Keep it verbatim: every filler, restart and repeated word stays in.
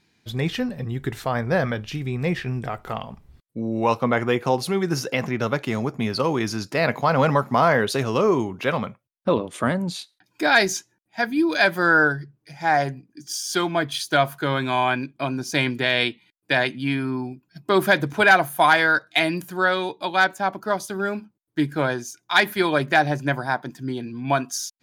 Nation, and you could find them at g v nation dot com. Welcome back to They Call This Movie. This is Anthony Del Vecchio, and with me, as always, is Dan Aquino and Mark Myers. Say hello, gentlemen. Hello, friends. Guys, have you ever had so much stuff going on on the same day that you both had to put out a fire and throw a laptop across the room? Because I feel like that has never happened to me in months.